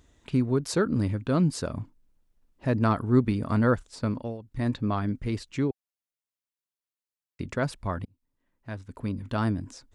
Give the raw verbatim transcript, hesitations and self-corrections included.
He would certainly have done so, had not Ruby unearthed some old pantomime paste jewel. The dress party as the Queen of Diamonds.